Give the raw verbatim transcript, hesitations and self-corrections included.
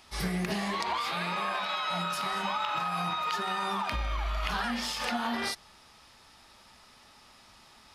Hush,